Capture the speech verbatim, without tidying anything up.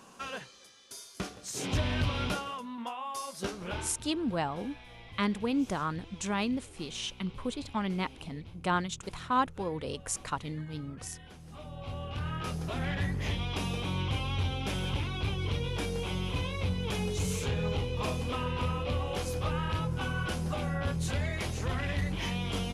Skim well, and when done, drain the fish and put it on a napkin garnished with hard-boiled eggs cut in rings.